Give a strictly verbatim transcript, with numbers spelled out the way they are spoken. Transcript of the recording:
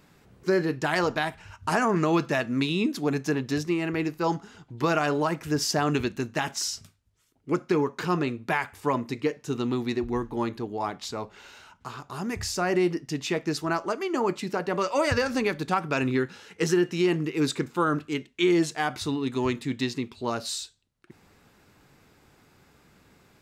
They had to dial it back. I don't know what that means when it's in a Disney animated film, but I like the sound of it, that that's what they were coming back from to get to the movie that we're going to watch. So uh, I'm excited to check this one out. Let me know what you thought down below. Oh yeah, the other thing I have to talk about in here is that at the end, it was confirmed it is absolutely going to Disney Plus